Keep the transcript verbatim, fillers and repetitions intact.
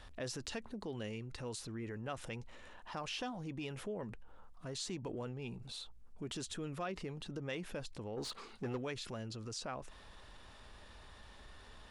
As the technical name tells the reader nothing, how shall he be informed? I see but one means, which is to invite him to the May festivals in the wastelands of the South.